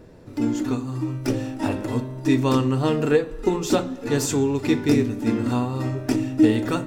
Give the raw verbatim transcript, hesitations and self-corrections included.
Hän otti vanhan reppunsa ja sulki pirtin haan. Ei